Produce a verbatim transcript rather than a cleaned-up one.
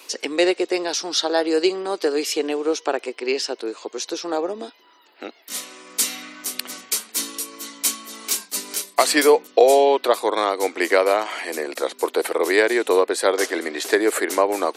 En vez de que tengas un salario digno, te doy cien euros para que críes a tu hijo. ¿Pero esto es una broma? Ha sido otra jornada complicada en el transporte ferroviario, todo a pesar de que el Ministerio firmaba un acuerdo